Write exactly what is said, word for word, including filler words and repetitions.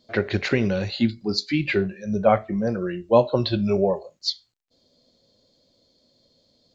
After Katrina, he was featured in the documentary Welcome to New Orleans.